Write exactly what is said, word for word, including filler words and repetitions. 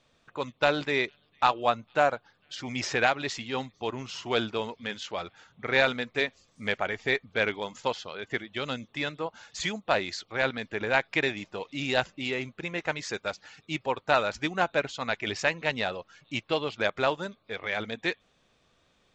con tal de aguantar su miserable sillón por un sueldo mensual. Realmente me parece vergonzoso. Es decir, yo no entiendo si un país realmente le da crédito y, y imprime camisetas y portadas de una persona que les ha engañado y todos le aplauden, eh, realmente